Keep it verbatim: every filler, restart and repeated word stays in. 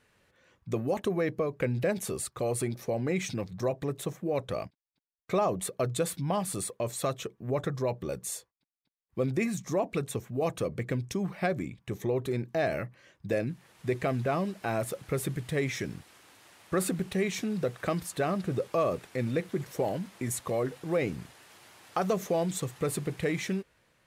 The water vapor condenses, causing formation of droplets of water. Clouds are just masses of such water droplets. When these droplets of water become too heavy to float in air, then they come down as precipitation. Precipitation that comes down to the earth in liquid form is called rain. Other forms of precipitation